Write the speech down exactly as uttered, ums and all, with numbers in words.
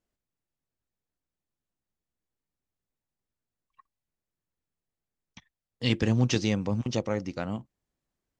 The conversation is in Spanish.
Eh, pero es mucho tiempo, es mucha práctica, ¿no?